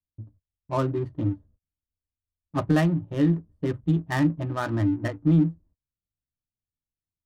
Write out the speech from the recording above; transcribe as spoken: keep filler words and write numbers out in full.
all these things. Applying health, safety, and environment. That means